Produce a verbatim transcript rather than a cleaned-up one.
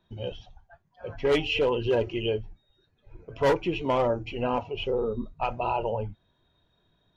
A trade show executive approaches Marge and offers her a bottle